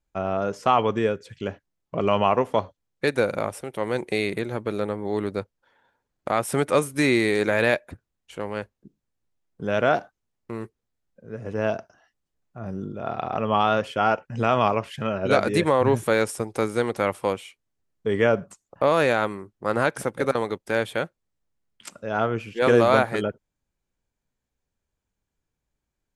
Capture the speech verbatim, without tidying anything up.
آه صعبة ديت شكلها، ولا معروفة؟ ايه ده؟ عاصمة عمان ايه؟ ايه الهبل اللي انا بقوله ده؟ عاصمة قصدي العراق، مش عمان. العراق. مم. العراق. ال- انا مش عارف، لا ما اعرفش انا العراق لا دي ديت. معروفة يا اسطى، انت ازاي ما تعرفهاش؟ بجد؟ اه يا عم، ما انا هكسب كده لو ما جبتهاش، ها. يا عم مش مشكلة، يلا يبقى انت واحد. اللي